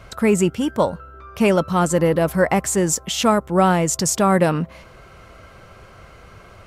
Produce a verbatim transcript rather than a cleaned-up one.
Crazy people, Kayla posited of her ex's sharp rise to stardom.